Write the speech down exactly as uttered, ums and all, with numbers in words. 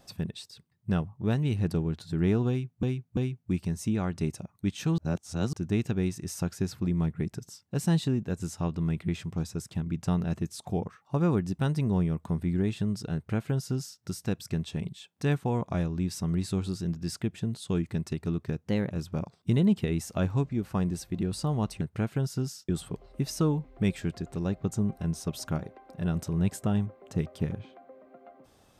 It's finished. Now, when we head over to the Railway, way, way, we can see our data, which shows that says the database is successfully migrated. Essentially, that is how the migration process can be done at its core. However, depending on your configurations and preferences, the steps can change. Therefore, I'll leave some resources in the description so you can take a look at there as well. In any case, I hope you find this video somewhat your preferences useful. If so, make sure to hit the like button and subscribe. And until next time, take care.